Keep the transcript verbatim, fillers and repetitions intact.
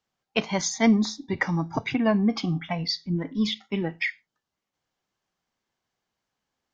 It has since become a popular meeting place in the East Village.